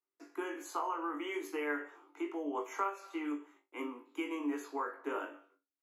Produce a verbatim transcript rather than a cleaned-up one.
good, solid reviews there, people will trust you in getting this work done.